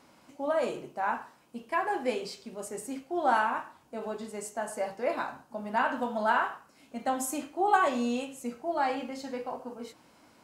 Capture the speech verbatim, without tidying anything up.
Circula ele, tá? E cada vez que você circular, eu vou dizer se está certo ou errado. Combinado? Vamos lá? Então, circula aí, circula aí, deixa eu ver qual que eu vou...